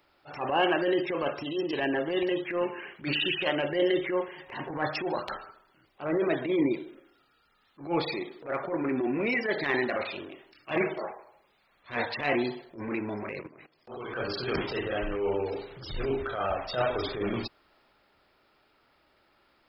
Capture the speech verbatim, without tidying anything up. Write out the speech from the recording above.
abana bene cyo batiringira na bene cyo bishisha na bene cyo ntabwo bacyubaka abanyamadini rwose barakora umurimo mwiza cyane ndabashimira ariko haracyari umurimo muremure reka dusubire mu cyegeranyo giheruka cyakozwe